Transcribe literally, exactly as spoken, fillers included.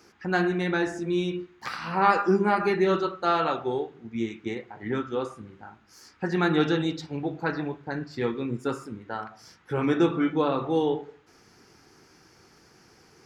하나님의 말씀이 다 응하게 되어졌다라고 우리에게 알려주었습니다. 하지만 여전히 정복하지 못한 지역은 있었습니다. 그럼에도 불구하고